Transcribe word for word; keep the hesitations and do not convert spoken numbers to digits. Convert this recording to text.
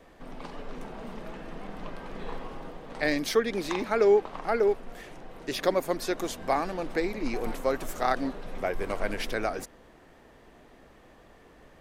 Entschuldigen Sie, hallo, hallo. Ich komme vom Zirkus Barnum und Bailey und wollte fragen, weil wir noch eine Stelle als